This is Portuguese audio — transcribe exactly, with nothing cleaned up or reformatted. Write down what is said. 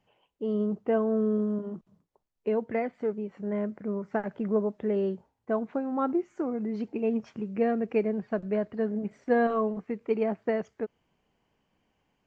Então, eu presto serviço, né, pro Saque Globoplay. Então foi um absurdo de cliente ligando, querendo saber a transmissão, se teria acesso pelo